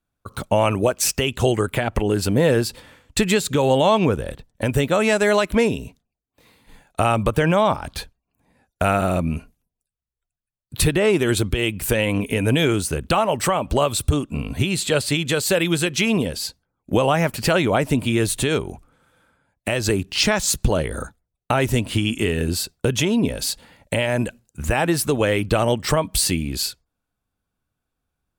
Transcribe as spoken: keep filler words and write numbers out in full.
on what stakeholder capitalism is to just go along with it and think, oh, yeah, they're like me. Um, but they're not. Um, today, there's a big thing in the news that Donald Trump loves Putin. He's just he just said he was a genius. Well, I have to tell you, I think he is, too. As a chess player, I think he is a genius. And that is the way Donald Trump sees